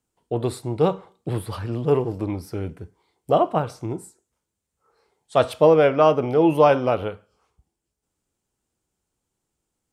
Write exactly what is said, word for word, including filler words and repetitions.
odasında uzaylılar olduğunu söyledi. Ne yaparsınız? Saçmalama evladım, ne uzaylıları?